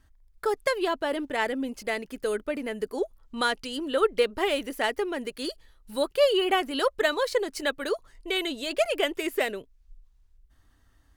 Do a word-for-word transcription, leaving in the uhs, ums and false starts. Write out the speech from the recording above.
కొత్త వ్యాపారం ప్రారంభించడానికి తోడ్పడినందుకు మా టీంలో డెబ్బై ఐదు శాతం మందికి ఒకే ఏడాదిలో ప్రమోషన్ వచ్చినప్పుడు నేను ఎగిరి గంతేసాను.